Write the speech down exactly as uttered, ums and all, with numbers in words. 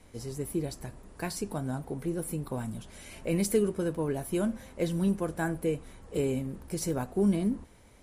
es decir, hasta casi cuando han cumplido cinco años. En este grupo de población es muy importante eh, que se vacunen.